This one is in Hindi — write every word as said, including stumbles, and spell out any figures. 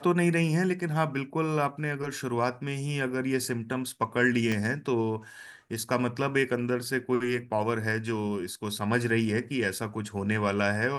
तो नहीं रही हैं, लेकिन हाँ बिल्कुल, आपने अगर शुरुआत में ही अगर ये सिम्टम्स पकड़ लिए हैं तो इसका मतलब एक अंदर से कोई एक पावर है जो इसको समझ रही है कि ऐसा कुछ होने वाला है।